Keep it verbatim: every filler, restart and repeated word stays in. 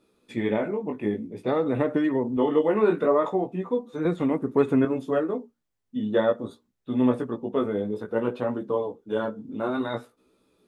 considerarlo, porque está, ajá, te digo, lo, lo bueno del trabajo fijo, pues es eso, ¿no? Que puedes tener un sueldo y ya, pues, tú nomás te preocupas de, de sacar la chamba y todo, ya nada más